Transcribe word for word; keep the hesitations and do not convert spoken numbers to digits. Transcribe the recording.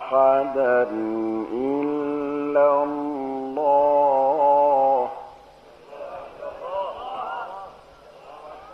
قدر إلا الله